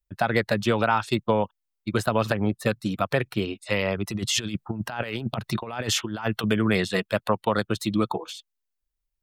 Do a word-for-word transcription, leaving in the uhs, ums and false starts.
il target geografico di questa vostra iniziativa. Perché eh, avete deciso di puntare in particolare sull'Alto Bellunese per proporre questi due corsi?